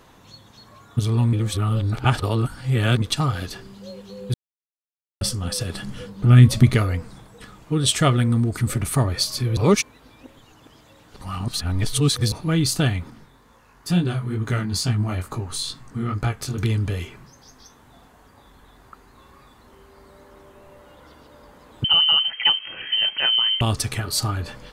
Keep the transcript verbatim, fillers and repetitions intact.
Was a long illusion at all. Yeah, I'm tired. Listen, I said, but I need to be going. All this travelling and walking through the forest. It was hush. Well, where are you staying? It turned out we were going the same way, of course. We went back to the B and B. Bartek outside.